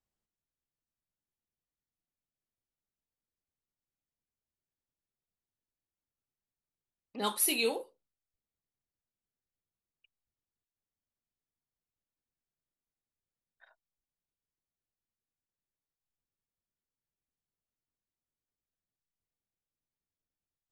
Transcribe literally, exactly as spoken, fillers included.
Não conseguiu?